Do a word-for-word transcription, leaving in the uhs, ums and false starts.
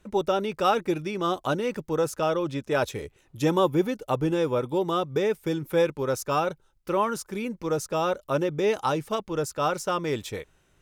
પોતાની કારકિર્દીમાં અનેક પુરસ્કારો જીત્યા છે, જેમાં વિવિધ અભિનય વર્ગોમાં બે ફિલ્મફેર પુરસ્કાર, ત્રણ સ્ક્રીન પુરસ્કાર અને બે આઈફા પુરસ્કાર સામેલ છે.